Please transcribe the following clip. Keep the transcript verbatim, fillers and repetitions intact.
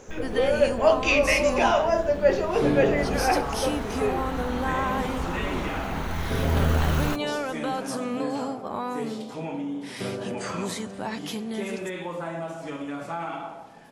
Okay, next go. What's the question? What's the question? Just to keep you on the line. When you're about to move on, he pulls you back in everything.